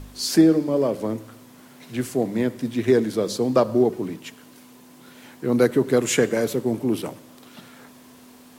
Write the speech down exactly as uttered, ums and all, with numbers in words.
ser uma alavanca de fomento e de realização da boa política. E onde é que eu quero chegar a essa conclusão?